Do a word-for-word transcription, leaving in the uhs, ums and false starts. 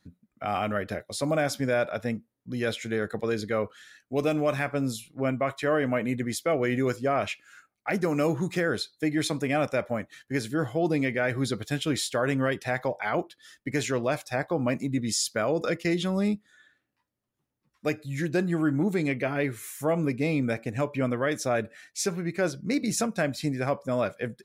uh, on right tackle. Someone asked me that, I think, yesterday or a couple of days ago. Well, then what happens when Bakhtiari might need to be spelled? What do you do with Yash? I don't know. Who cares? Figure something out at that point. Because if you're holding a guy who's a potentially starting right tackle out because your left tackle might need to be spelled occasionally, like you're then you're removing a guy from the game that can help you on the right side simply because maybe sometimes he needs to help on the left. If